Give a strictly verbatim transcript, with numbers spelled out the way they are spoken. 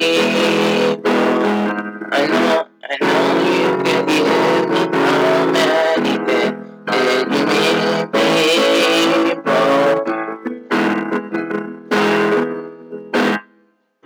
I know, I know you can hear me from anything. Did you mean me wrong?